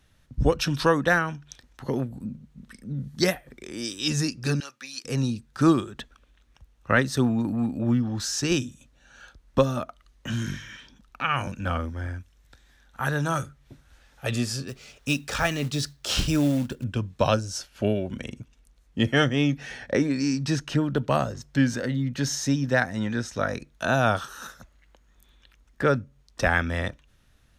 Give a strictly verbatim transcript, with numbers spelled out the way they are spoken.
watch them throw down. Yeah, is it gonna be any good? Right, so we, we will see. But I don't know, man. I don't know. I just, it kind of just killed the buzz for me. You know what I mean? It, it just killed the buzz. Because you just see that and you're just like, ugh, God damn it.